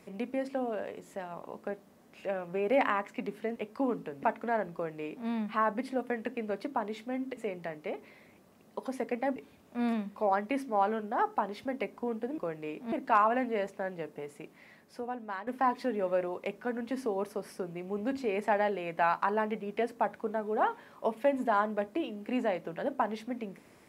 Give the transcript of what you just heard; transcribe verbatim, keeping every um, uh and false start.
NDPS లో ఒక వేరే యాక్ట్స్ కి డిఫరెన్స్ ఎక్కువ ఉంటుంది. పట్టుకున్నారు అనుకోండి, హ్యాబిట్స్ ఒఫెండ్ కింద వచ్చి పనిష్మెంట్ ఏంటంటే ఒక సెకండ్ టైం క్వాంటిటీ స్మాల్ ఉన్నా పనిష్మెంట్ ఎక్కువ ఉంటుంది అనుకోండి, మీరు కావాలని చేస్తా అని చెప్పేసి. సో వాళ్ళు మ్యానుఫ్యాక్చర్ ఎవరు, ఎక్కడి నుంచి సోర్స్ వస్తుంది, ముందు చేశాడా లేదా, అలాంటి డీటెయిల్స్ పట్టుకున్నా కూడా ఒఫెన్స్ దాన్ని బట్టి ఇంక్రీజ్ అవుతుంటుంది, పనిష్మెంట్ ఇంక్రీజ్